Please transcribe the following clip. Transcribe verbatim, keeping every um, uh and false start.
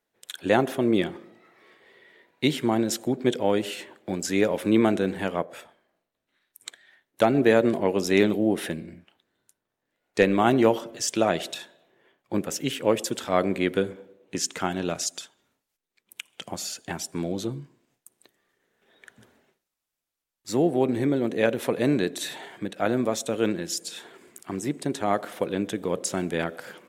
Lernt von mir. Ich meine es gut mit euch und sehe auf niemanden herab. Dann werden eure Seelen Ruhe finden. Denn mein Joch ist leicht und was ich euch zu tragen gebe, ist keine Last. Aus ersten Mose. So wurden Himmel und Erde vollendet mit allem, was darin ist. Am siebten Tag vollendete Gott sein Werk.